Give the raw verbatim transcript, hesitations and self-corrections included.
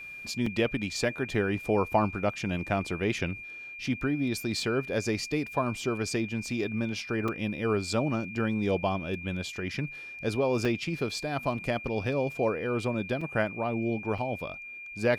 It's new Deputy Secretary for Farm Production and Conservation. She previously served as a State Farm Service Agency administrator in Arizona during the Obama administration, as well as a Chief of Staff on Capitol Hill for Arizona Democrat Raul Grijalva. Zach